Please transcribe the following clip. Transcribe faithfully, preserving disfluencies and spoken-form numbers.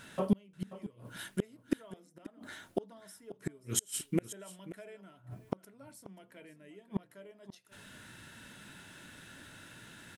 yapmayı biliyor. Ve hep birazdan o dansı yapıyoruz. Mesela Macarena. Hatırlarsın Macarena'yı. Macarena çıktı.